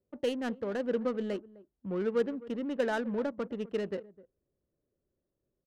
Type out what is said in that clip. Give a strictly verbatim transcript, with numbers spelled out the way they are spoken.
கூட்டை நான் தொட விரும்பவில்லை. முழுவதும் கிருமிகளால் மூடப்பட்டிருக்கிறது.